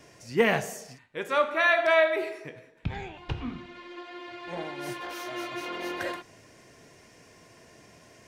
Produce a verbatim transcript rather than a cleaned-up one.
Yes! It's okay, baby!